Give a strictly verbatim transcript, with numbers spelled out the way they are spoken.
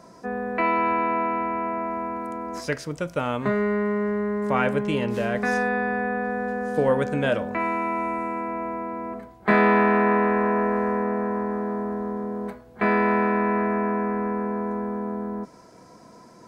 Six with the thumb, five with the index, four with the middle.